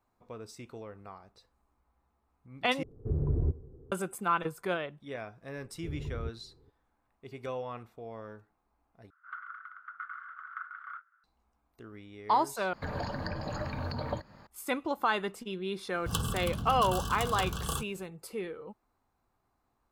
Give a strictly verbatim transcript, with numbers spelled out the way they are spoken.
about a sequel or not. And T- because it's not as good. Yeah, and then T V shows, it could go on for like three years. Also, simplify the T V show to say, oh, I like season two.